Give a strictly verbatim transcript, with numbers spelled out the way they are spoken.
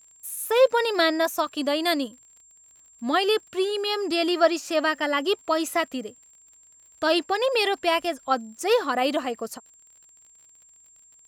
साँच्चै पनि मान्न सकिँदैन नि! मैले प्रिमियम डेलिभरी सेवाका लागि पैसा तिरेँ, तैपनि मेरो प्याकेज अझै हराइरहेको छ!